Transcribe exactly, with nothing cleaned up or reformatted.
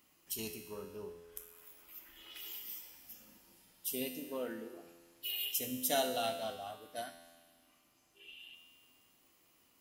చేతిగోళ్ళు చేతిగోళ్ళు చెంచాల్లాగా లాగుతా